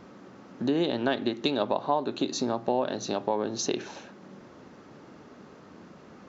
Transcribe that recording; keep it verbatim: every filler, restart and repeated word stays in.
Day and night they think about how to keep Singapore and Singaporeans safe